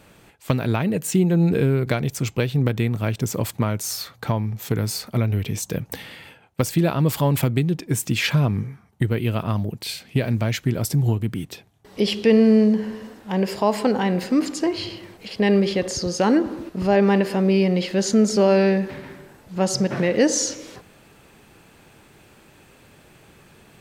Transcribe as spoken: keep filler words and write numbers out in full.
Von Alleinerziehenden äh, gar nicht zu sprechen, bei denen reicht es oftmals kaum für das Allernötigste. Was viele arme Frauen verbindet, ist die Scham über ihre Armut. Hier ein Beispiel aus dem Ruhrgebiet. Ich bin eine Frau von einundfünfzig. Ich nenne mich jetzt Susanne, weil meine Familie nicht wissen soll, was mit mir ist.